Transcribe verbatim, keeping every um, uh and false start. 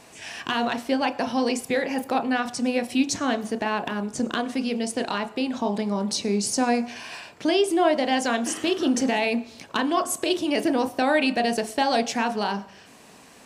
Um, I feel like the Holy Spirit has gotten after me a few times about um, some unforgiveness that I've been holding on to. So please know that as I'm speaking today, I'm not speaking as an authority, but as a fellow traveller.